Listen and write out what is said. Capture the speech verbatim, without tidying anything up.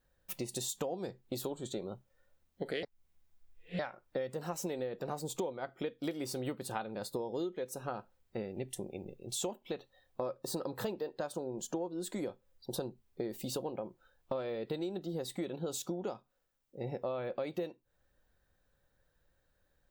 kraftigste storme i solsystemet. Okay. Ja, øh, den har sådan en øh, den har sådan en stor mørk plet, lidt ligesom Jupiter har den der store røde plet, så har øh, Neptun en en sort plet, og sådan omkring den der er sådan nogle store hvide skyer, som sådan øh, fiser rundt om. Og øh, den ene af de her skyer, den hedder Scooter, øh, og og i den